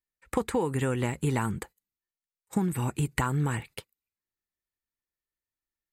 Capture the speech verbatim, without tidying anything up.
på tågrulle i land. Hon var i Danmark.